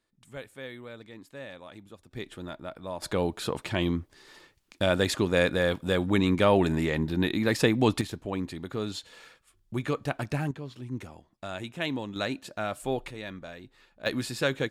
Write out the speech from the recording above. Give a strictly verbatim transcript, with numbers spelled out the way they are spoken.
very, very well against there. Like he was off the pitch when that, that last goal sort of came. Uh, they scored their, their their winning goal in the end, and it, they say it was disappointing because we got a Dan Gosling goal. Uh, he came on late uh, for Kayembe. Uh, it was Sissoko